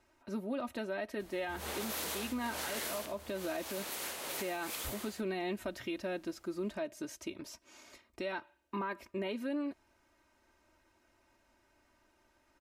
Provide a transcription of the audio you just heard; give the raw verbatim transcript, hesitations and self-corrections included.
Sowohl auf der Seite der Impfgegner als auch auf der Seite der professionellen Vertreter des Gesundheitssystems. Der Mark Navin